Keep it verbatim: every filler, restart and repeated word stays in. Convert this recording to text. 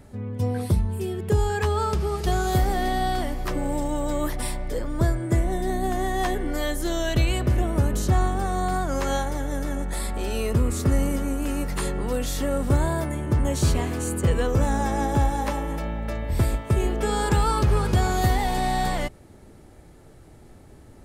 Вишиваний на щастя дала.